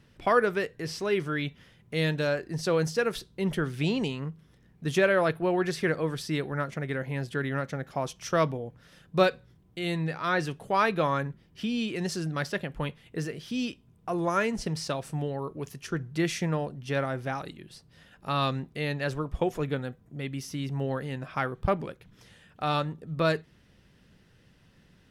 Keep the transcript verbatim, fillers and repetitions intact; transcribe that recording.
part of it is slavery. And, uh, and so instead of intervening, the Jedi are like, well, we're just here to oversee it. We're not trying to get our hands dirty. We're not trying to cause trouble. But in the eyes of Qui-Gon, he, and this is my second point, is that he aligns himself more with the traditional Jedi values. Um, and as we're hopefully going to maybe see more in the High Republic. Um, but